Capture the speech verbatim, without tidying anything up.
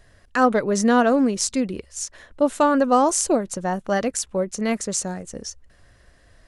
Albert was not only studious, but fond of all sorts of athletic sports and exercises.